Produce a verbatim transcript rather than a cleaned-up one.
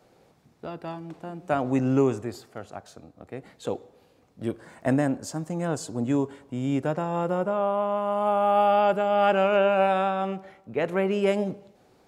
Da, dun, dun, dun, we lose this first accent, okay? So, you, and then something else, when you, da, da, da, da, da, da, get ready and